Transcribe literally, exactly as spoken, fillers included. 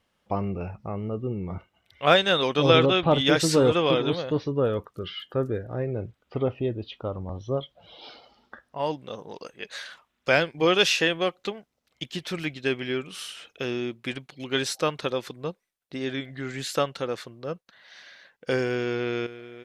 bandı. Anladın mı? Aynen oralarda Orada bir yaş sınırı yoktur, var değil mi? Ustası da yoktur. Tabii aynen. Trafiğe de çıkarmazlar. Allah Allah. Ben bu arada şey baktım. İki türlü gidebiliyoruz. Ee, biri Bulgaristan tarafından. Diğeri Gürcistan tarafından. Ee,